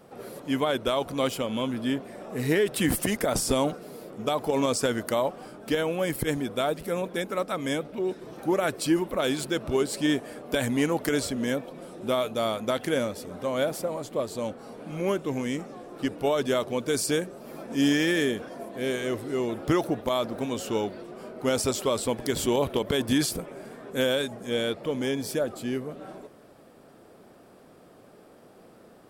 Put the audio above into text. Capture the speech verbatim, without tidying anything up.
E vai dar o que nós chamamos de retificação da coluna cervical, que é uma enfermidade que não tem tratamento curativo para isso depois que termina o crescimento da, da, da criança. Então essa é uma situação muito ruim que pode acontecer e eu, eu preocupado como sou com essa situação, porque sou ortopedista, é, é, tomei a iniciativa